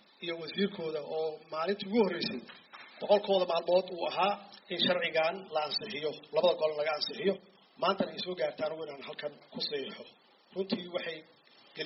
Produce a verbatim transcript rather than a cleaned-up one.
iyo wasiirkooda oo maalintii ugu horeysay boqolkooda maalmood uu ahaa in sharcigan la ansixiyo labada gol laga ansixiyo maanta ay soo gaartaan inaan halkan ku saxiixo runtii waxay